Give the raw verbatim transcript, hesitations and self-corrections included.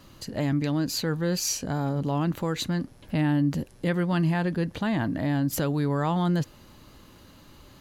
ambulance service, uh, law enforcement, and everyone had a good plan. And so we were all on the